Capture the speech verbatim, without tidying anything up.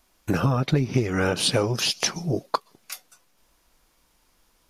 We can hardly hear ourselves talk.